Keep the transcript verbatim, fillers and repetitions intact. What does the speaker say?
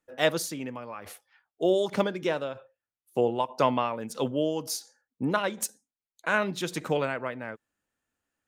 ever seen in my life. All coming together for Locked On Marlins Awards night. And just to call it out right now,